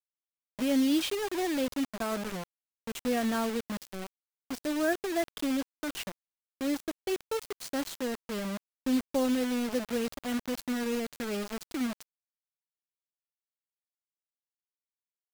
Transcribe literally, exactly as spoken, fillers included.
The unleashing of their latent power, which we are now witnessing, is the work of that king of Prussia, who is the faithful successor of him whom formerly the great Empress Maria Theresa